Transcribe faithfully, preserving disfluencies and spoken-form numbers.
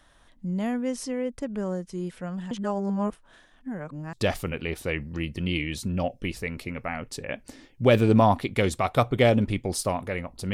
Nervous irritability from definitely, if they read the news, not be thinking about it. Whether the market goes back up again and people start getting optimistic